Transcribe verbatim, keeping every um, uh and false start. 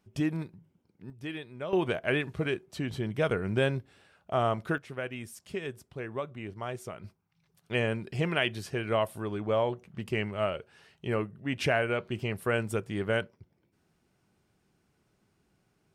didn't didn't know that. I didn't put it two and two together. And then um, Kurt Trivedi's kids play rugby with my son. And him and I just hit it off really well. Became, uh, you know, we chatted up, became friends at the event.